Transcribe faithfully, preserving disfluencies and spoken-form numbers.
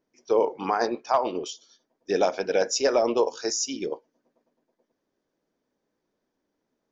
distrikto Main-Taunus de la federacia lando Hesio.